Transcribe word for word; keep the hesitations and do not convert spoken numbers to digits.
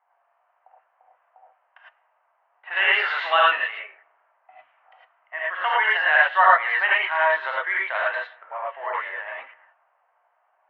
Today is a solemnity, and for some reason that struck me as many times as I preached on this, about forty I think,